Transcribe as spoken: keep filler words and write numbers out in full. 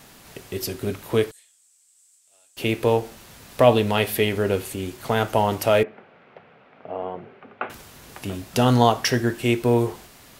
It's a good quick capo. Probably my favorite of the clamp-on type. Um, the Dunlop trigger capo